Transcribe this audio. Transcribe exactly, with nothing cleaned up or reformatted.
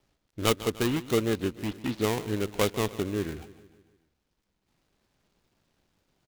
Notre pays connaît depuis six ans une croissance nulle.